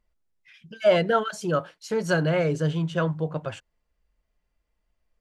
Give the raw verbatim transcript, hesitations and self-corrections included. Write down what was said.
É, não, assim, ó, Senhor dos Anéis, a gente é um pouco apaixonado.